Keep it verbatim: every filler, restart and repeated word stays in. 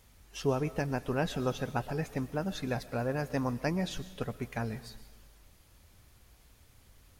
Su hábitat natural son los herbazales templados y las praderas de montaña subtropicales.